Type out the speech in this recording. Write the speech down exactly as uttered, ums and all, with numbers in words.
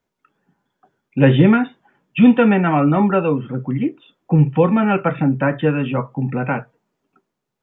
Les gemmes, juntament amb el nombre d'ous recollits, conformen el percentatge de joc completat.